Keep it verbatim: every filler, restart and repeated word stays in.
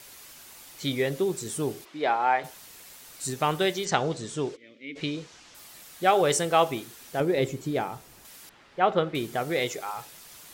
体圆度指数 B R I、脂肪堆积产物指数 L A P、腰围身高比 W H T R、腰臀比 W H R、